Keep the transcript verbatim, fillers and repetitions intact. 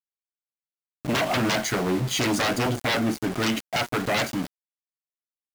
Not unnaturally, she is identified with the Greek Aphrodite.